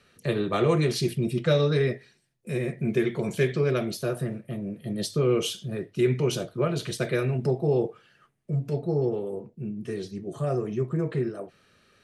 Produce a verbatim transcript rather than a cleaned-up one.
el valor y el significado de, eh, del concepto de la amistad en, en, en estos eh, tiempos actuales, que está quedando un poco, un poco desdibujado. Yo creo que la